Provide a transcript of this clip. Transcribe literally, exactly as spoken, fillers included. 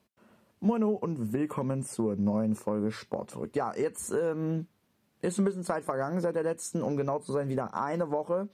Moin und willkommen zur neuen Folge Sportverrückt. Ja, jetzt ähm, ist ein bisschen Zeit vergangen seit der letzten, um genau zu sein, wieder eine Woche.